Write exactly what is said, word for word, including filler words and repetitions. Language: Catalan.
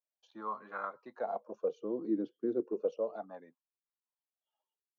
promoció jeràrquica a professor i després a professor emèrit.